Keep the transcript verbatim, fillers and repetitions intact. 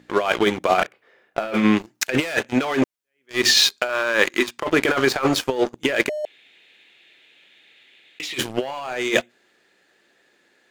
right wing back. Um, and yeah, Norrin Davies uh, is probably going to have his hands full yet again. This is why